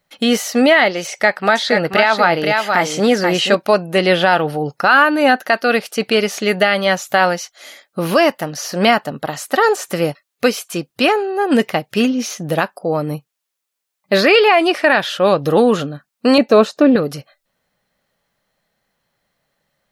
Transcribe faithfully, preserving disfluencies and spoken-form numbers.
и смялись, как машины, как при, машины аварии, при аварии, а снизу а еще сни... поддали жару вулканы, от которых теперь и следа не осталось. В этом смятом пространстве постепенно накопились драконы. Жили они хорошо, дружно, не то что люди.